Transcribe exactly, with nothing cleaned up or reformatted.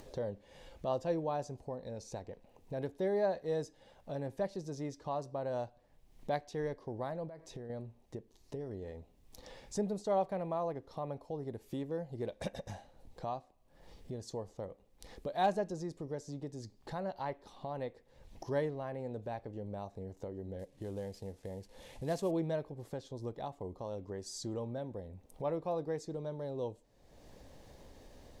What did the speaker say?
turn. But I'll tell you why it's important in a second. Now, diphtheria is an infectious disease caused by the bacteria Corynebacterium diphtheriae. Symptoms start off kind of mild, like a common cold. You get a fever, you get a cough, you get a sore throat. But as that disease progresses, you get this kind of iconic gray lining in the back of your mouth and your throat, your, your larynx and your pharynx. And that's what we medical professionals look out for. We call it a gray pseudomembrane. Why do we call it a gray pseudomembrane? A little